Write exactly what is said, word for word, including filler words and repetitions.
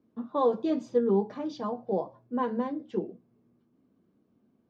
然后电磁炉开小火慢慢煮。